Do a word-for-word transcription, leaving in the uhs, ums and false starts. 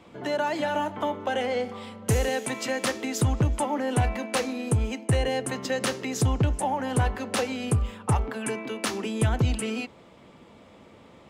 तेरा यारा तो परे तेरे पिछे जट्टी सूट पाने लग पई, तेरे पिछे जट्टी सूट पाने लग पई। आकड़ तू कुड़ियां दी ली